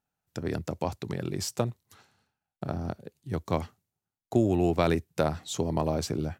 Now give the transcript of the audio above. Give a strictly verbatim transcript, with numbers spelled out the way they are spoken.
tapahtumien listan, ää, joka kuuluu välittää suomalaisille